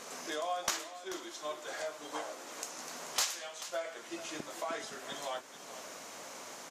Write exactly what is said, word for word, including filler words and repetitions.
The idea too is not to have the whip bounce back and hit you in the face or anything like that.